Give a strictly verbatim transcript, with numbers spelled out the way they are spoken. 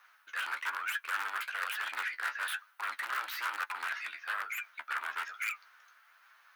Los motivos que han demostrado ser ineficaces continúan siendo comercializados y promovidos.